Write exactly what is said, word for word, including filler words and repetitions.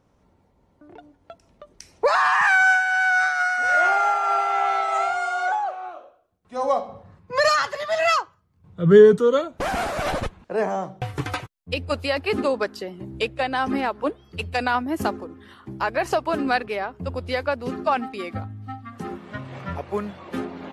क्या हुआ? मेरा हाथ नहीं मिल रहा। अबे ये तो रहा। अरे हाँ। एक कुतिया के दो बच्चे हैं, एक का नाम है अपुन, एक का नाम है सपुन। अगर सपुन मर गया तो कुतिया का दूध कौन पिएगा? अपुन।